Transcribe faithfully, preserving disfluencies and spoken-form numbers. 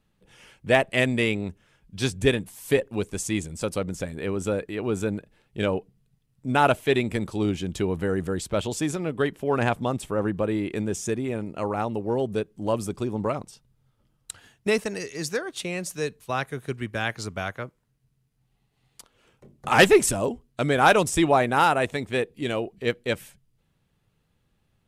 That ending just didn't fit with the season. So that's what I've been saying. It was a, it was an, you know, not a fitting conclusion to a very, very special season. A great four and a half months for everybody in this city and around the world that loves the Cleveland Browns. Nathan, is there a chance that Flacco could be back as a backup? I think so. I mean, I don't see why not. I think that, you know, if if